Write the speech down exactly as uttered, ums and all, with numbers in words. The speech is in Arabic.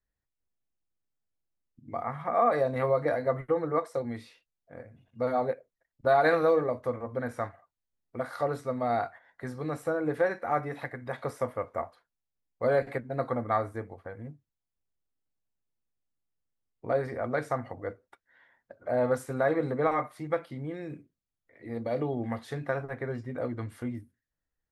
ما- اه يعني هو جا- جاب لهم الوكسه ومشي، يعني ضيع علي ضيع علينا دوري الابطال، ربنا يسامحه. في الاخر خالص لما كسبونا السنه اللي فاتت قعد يضحك الضحكه الصفراء بتاعته، ولكننا كنا بنعذبه، فاهمين. الله يز... الله يسامحه بجد. آه بس اللعيب اللي بيلعب فيه باك يمين بقاله ماتشين ثلاثه كده جديد قوي، دومفريز.